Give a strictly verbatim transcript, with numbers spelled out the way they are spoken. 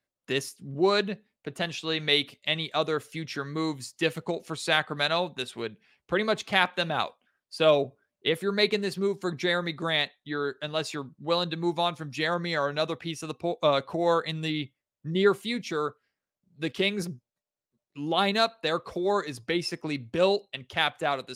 This would potentially make any other future moves difficult for Sacramento. This would pretty much cap them out. So if you're making this move for Jerami Grant, you're unless you're willing to move on from Jerami or another piece of the po- uh, core in the near future, the Kings lineup, their core is basically built and capped out at the